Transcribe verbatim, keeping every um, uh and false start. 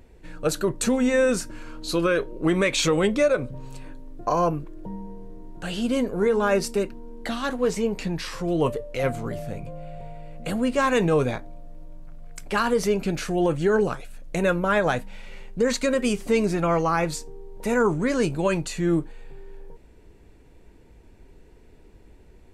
Let's go two years so that we make sure we can get him. Um, but he didn't realize that God was in control of everything. And we got to know that. God is in control of your life and in my life. There's going to be things in our lives that are really going to